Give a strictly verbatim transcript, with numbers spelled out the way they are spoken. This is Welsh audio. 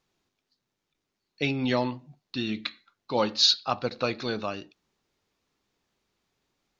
Eingion, Dug, Goets, Aberdaugleddau.